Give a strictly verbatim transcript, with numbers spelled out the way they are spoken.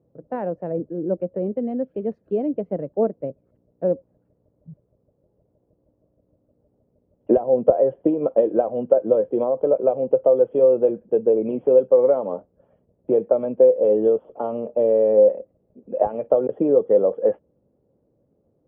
recortar. O sea, lo que estoy entendiendo es que ellos quieren que se recorte. Eh, La Junta estima, la Junta, los estimados que la, la Junta estableció desde el, desde el inicio del programa, ciertamente ellos han, eh, han establecido que los